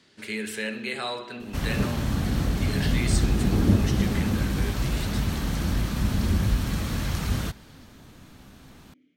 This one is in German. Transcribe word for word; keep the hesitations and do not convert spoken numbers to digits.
Verkehr ferngehalten und dennoch die Erschließung von Grundstücken ermöglicht.